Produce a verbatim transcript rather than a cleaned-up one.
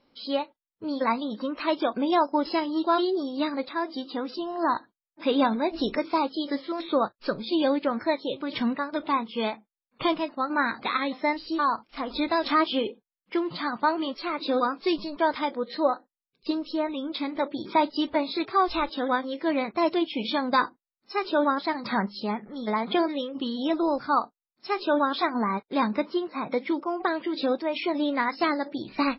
些，米兰已经太久没有过像伊瓜因一样的超级球星了，培养了几个赛季的苏索总是有种刻铁不成钢的感觉。看看皇马的阿森西奥才知道差距。中场方面，恰球王最近状态不错，今天凌晨的比赛基本是靠恰球王一个人带队取胜的。恰球王上场前，米兰正零比一落后，恰球王上来两个精彩的助攻帮助球队顺利拿下了比赛。